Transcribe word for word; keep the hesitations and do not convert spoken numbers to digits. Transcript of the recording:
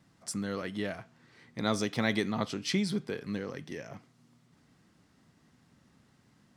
And they're like, yeah. And I was like, can I get nacho cheese with it? And they're like, yeah.